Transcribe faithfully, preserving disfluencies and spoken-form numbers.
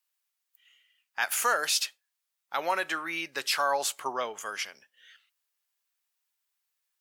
At first, I wanted to read the Charles Perrault version.